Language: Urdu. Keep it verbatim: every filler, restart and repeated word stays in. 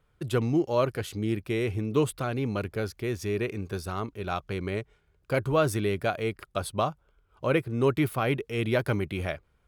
جموں اور کشمیر کے ہندوستانی مرکز کے زیر انتظام علاقے میں کٹھوعہ ضلع کا ایک قصبہ اور ایک نوٹیفائڈ ایریا کمیٹی ہے۔